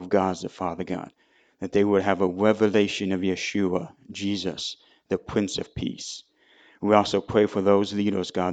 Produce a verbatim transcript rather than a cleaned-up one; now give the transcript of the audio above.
of Gaza, Father God, that they would have a revelation of Yeshua, Jesus, the Prince of Peace. We also pray for those leaders, God,